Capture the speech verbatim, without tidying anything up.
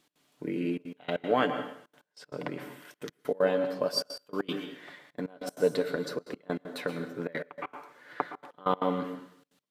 we add one. So it would be four n plus three, and that's the difference with the nth term there. Um,